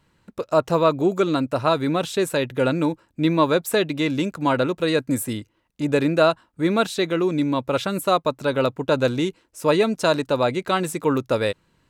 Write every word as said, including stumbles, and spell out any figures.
ಪ್ ಅಥವಾ ಗೂಗಲ್ನಂತಹ ವಿಮರ್ಶೆ ಸೈಟ್ಗಳನ್ನು ನಿಮ್ಮ ವೆಬ್ಸೈಟ್ಗೆ ಲಿಂಕ್ ಮಾಡಲು ಪ್ರಯತ್ನಿಸಿ, ಇದರಿಂದ ವಿಮರ್ಶೆಗಳು ನಿಮ್ಮ ಪ್ರಶಂಸಾಪತ್ರಗಳ ಪುಟದಲ್ಲಿ ಸ್ವಯಂಚಾಲಿತವಾಗಿ ಕಾಣಿಸಿಕೊಳ್ಳುತ್ತವೆ.